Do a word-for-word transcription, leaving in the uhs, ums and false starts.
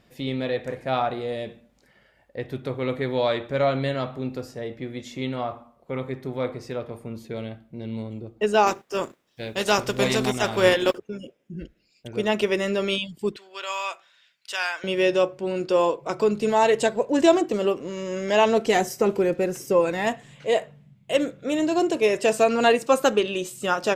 effimere, precarie e tutto quello che vuoi, però almeno appunto sei più vicino a quello che tu vuoi che sia la tua funzione nel mondo. Esatto, Cioè, esatto, vuoi penso che sia emanare. quello. Quindi, quindi Esatto. anche vedendomi in futuro, cioè, mi vedo appunto a continuare. Cioè, ultimamente me lo- mm, me l'hanno chiesto alcune persone e, e mi rendo conto che cioè, sta dando una risposta bellissima. Cioè,